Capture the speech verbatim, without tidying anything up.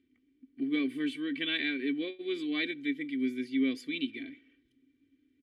Well, first, can I? Uh, what was? Why did they think he was this U L Sweeney guy?